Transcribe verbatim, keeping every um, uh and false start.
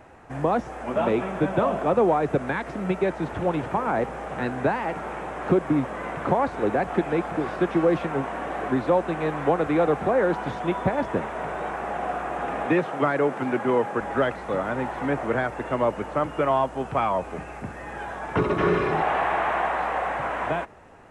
must make the dunk. Otherwise, the maximum he gets is twenty-five, and that could be costly. That could make the situation resulting in one of the other players to sneak past him. This might open the door for Drexler. I think Smith would have to come up with something awful powerful.